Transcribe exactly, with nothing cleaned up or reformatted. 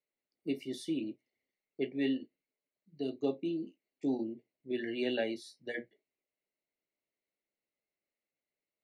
If you see, it will the Guppy tool will realize that